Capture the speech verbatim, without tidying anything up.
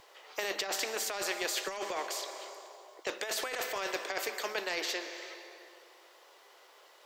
And adjusting the size of your scroll box. The best way to find the perfect combination